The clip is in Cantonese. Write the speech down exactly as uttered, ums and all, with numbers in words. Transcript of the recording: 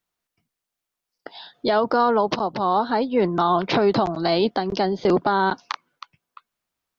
有個老婆婆喺元朗翠塘里等緊小巴